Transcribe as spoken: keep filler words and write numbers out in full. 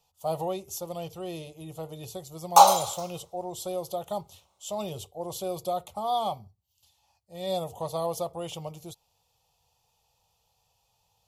five oh eight, seven nine three, eight five eight six. Visit my line at Sonia's Auto Sales dot com. Sonia's Auto Sales dot com. And, of course, I was operation Monday through